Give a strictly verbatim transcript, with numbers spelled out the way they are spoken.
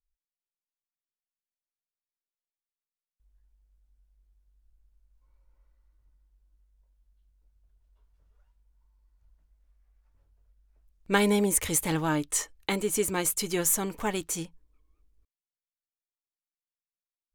My name is Crystal White, and this is my studio sound quality.